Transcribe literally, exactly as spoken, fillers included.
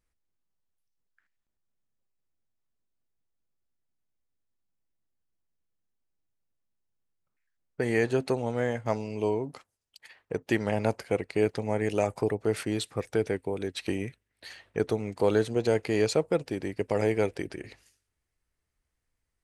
तो ये जो तुम हमें हम लोग इतनी मेहनत करके तुम्हारी लाखों रुपए फीस भरते थे कॉलेज की, ये तुम कॉलेज में जाके ये सब करती थी कि पढ़ाई करती थी?